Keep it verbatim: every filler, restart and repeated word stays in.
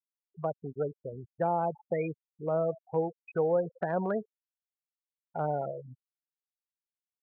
about some great things: God, faith, love, hope, joy, family. Um,